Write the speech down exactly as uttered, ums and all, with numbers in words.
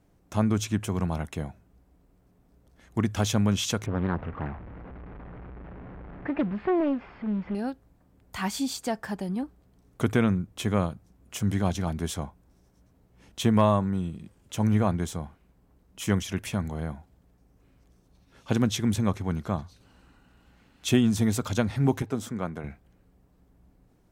단도직입적으로 말할게요. 우리 다시 한번 시작해보면 어떨까요? 그게 무슨 말씀이세요? 다시 시작하다뇨? 그때는 제가 준비가 아직 안 돼서, 제 마음이 정리가 안 돼서 주영 씨를 피한 거예요. 하지만 지금 생각해보니까 제 인생에서 가장 행복했던 순간들,